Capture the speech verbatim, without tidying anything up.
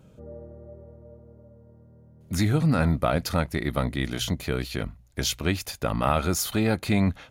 Sie hören einen Beitrag der Evangelischen Kirche. Es spricht Damaris Freaking